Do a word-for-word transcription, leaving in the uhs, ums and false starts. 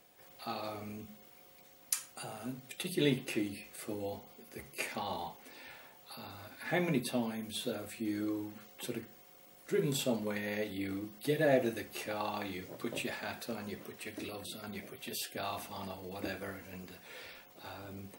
um, uh, particularly key for the car. Uh, how many times have you sort of driven somewhere, you get out of the car, you put your hat on, you put your gloves on, you put your scarf on or whatever, and um,